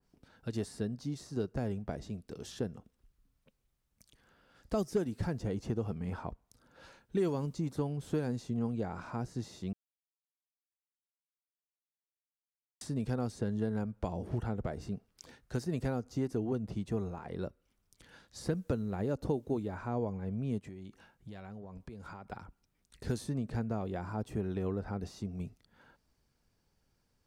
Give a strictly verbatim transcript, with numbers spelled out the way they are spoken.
而且神迹式的带领百姓得胜了。到这里看起来一切都很美好。列王纪中虽然形容亚哈是行，是你看到神仍然保护他的百姓，可是你看到接着问题就来了。神本来要透过亚哈王来灭绝亚兰王便哈达，可是你看到亚哈却留了他的性命。